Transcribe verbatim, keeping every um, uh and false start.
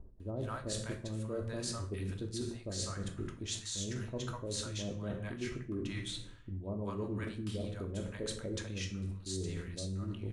Did I expect to find there some evidence of the excitement which this strange conversation might naturally produce in one already keyed up to an expectation of mysterious and unusual